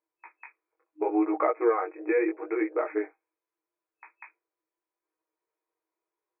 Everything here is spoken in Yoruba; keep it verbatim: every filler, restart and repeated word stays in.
Bọ̀bùdù Cattle Ranch jẹ́ ibùdó ìgbafẹ́.